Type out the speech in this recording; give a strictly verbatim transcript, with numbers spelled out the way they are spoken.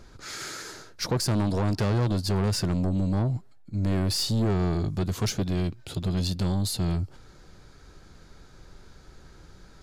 je crois que c'est un endroit intérieur de se dire là c'est le bon moment, mais aussi euh, bah, des fois je fais des sortes de résidences. Euh,